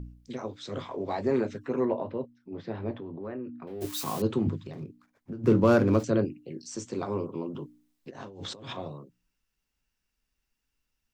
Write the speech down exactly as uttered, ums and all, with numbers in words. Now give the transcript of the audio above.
لأ هو بصراحة وبعدين أنا فاكر له لقطات مساهمات وأجوان أو صعدتهم بط يعني ضد البايرن مثلًا الأسيست اللي عمله رونالدو، لأ هو بصراحة